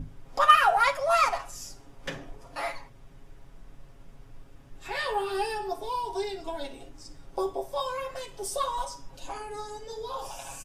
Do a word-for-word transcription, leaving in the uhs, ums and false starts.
But I like lettuce. Here I am with all the ingredients. But before I make the sauce, turn on the water.